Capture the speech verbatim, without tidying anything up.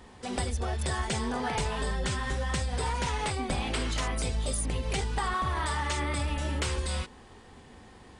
But his words got in the way. Then he tried to kiss me goodbye.